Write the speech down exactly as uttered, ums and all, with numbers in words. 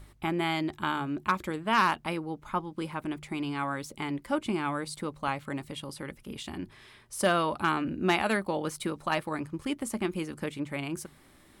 And then um, after that, I will probably have enough training hours and coaching hours to apply for an official certification. So um, my other goal was to apply for and complete the second phase of coaching training. So